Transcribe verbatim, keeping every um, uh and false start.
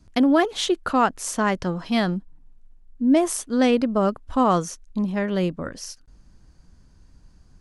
and when she caught sight of him, Miss Ladybug paused in her labors.